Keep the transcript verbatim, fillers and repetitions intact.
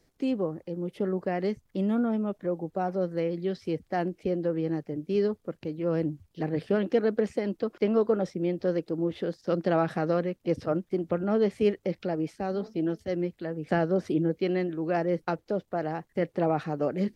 activos en muchos lugares y no nos hemos preocupado de ellos si están siendo bien atendidos, porque yo en la región que represento tengo conocimiento de que muchos son trabajadores que son, por no decir esclavizados, sino semi-esclavizados y no tienen lugares aptos para ser trabajadores.